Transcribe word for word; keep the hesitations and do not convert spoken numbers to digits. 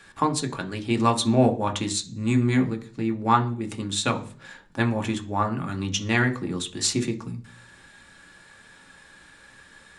Consequently, he loves more what is numerically one with himself than what is one only generically or specifically.